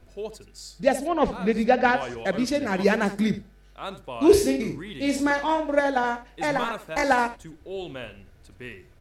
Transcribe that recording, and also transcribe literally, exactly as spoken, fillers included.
importance. There's one of Lady Gaga's Abisha Ariana clip. And by who's singing? It's my umbrella, Ella, Ella. To all men to be.